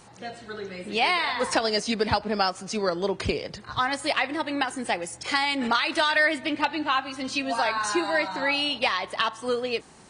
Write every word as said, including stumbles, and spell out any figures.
That's really amazing. Yeah. Was telling us you've been helping him out since you were a little kid. Honestly, I've been helping him out since I was ten. My daughter has been cupping coffee since she was wow. like two or three. Yeah, it's absolutely